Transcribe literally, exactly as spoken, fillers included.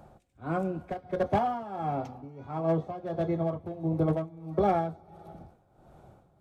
Angkat ke depan, dihalau saja tadi nomor punggung delapan belas.